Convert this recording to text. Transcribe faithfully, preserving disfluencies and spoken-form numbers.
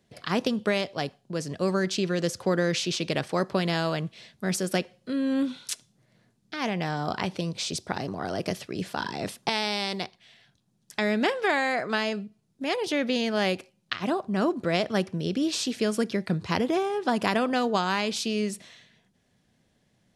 I think Britt like was an overachiever this quarter. She should get a four point oh. And Marissa's like, mm, I don't know. I think she's probably more like a three five. And I remember my manager being like, I don't know, Britt. Like maybe she feels like you're competitive. Like I don't know why she's